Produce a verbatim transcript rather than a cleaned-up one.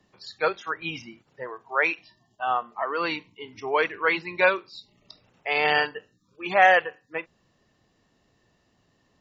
Goats were easy. They were great. Um, I really enjoyed raising goats. And we had maybe